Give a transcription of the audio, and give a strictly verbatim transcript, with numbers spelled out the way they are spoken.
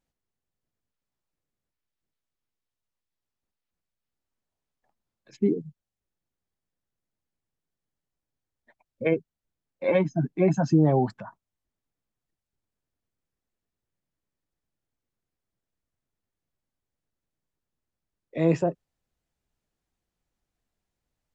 Sí, eh, esa, esa sí me gusta. Esa,